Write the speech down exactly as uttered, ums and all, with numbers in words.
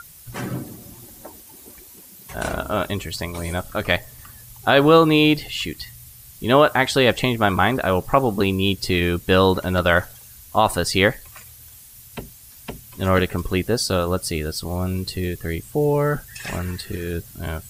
Uh, oh, interestingly enough. Okay. I will need... Shoot. You know what? Actually, I've changed my mind. I will probably need to build another office here in order to complete this. So let's see. That's one, two, three, four. One, two, uh,